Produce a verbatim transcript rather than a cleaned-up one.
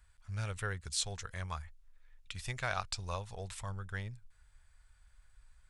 I'm not a very good soldier, am I? Do you think I ought to love old Farmer Green?"